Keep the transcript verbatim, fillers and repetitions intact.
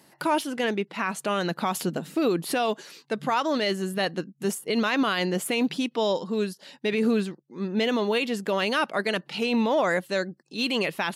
cost is going to be passed on in the cost of the food. So the problem is, is that the, this, in my mind, the same people whose maybe whose minimum wage is going up are going to pay more if they're eating at fast